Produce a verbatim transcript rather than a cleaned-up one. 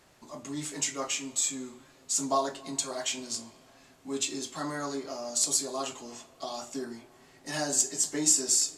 a brief introduction to symbolic interactionism, which is primarily a sociological uh, theory. It has its basis